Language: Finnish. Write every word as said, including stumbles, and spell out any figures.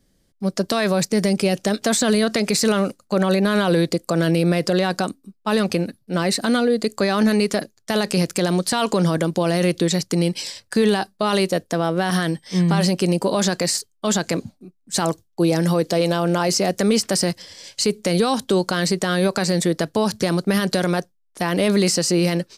Mutta toivoisi tietenkin, että tuossa oli jotenkin silloin, kun olin analyytikkona, niin meitä oli aika paljonkin naisanalyytikkoja. Onhan niitä tälläkin hetkellä, mutta salkunhoidon puolella erityisesti, niin kyllä valitettavan vähän, mm. varsinkin niin kuin osake, osakesalkkujen hoitajina on naisia. Että mistä se sitten johtuukaan, sitä on jokaisen syytä pohtia, mutta mehän törmätään Evlissä siihen